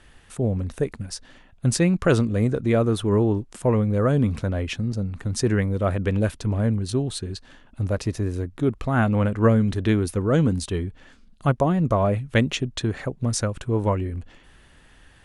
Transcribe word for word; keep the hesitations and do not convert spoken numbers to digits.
form and thickness, and seeing presently that the others were all following their own inclinations, and considering that I had been left to my own resources, and that it is a good plan when at Rome to do as the Romans do, I by and by ventured to help myself to a volume.